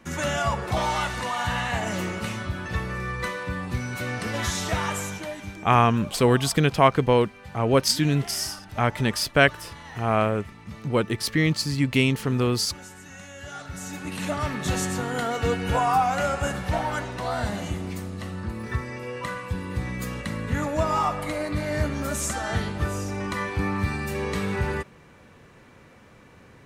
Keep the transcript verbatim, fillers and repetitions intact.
Um, so we're just going to talk about uh, what students uh, can expect, uh, what experiences you gain from those.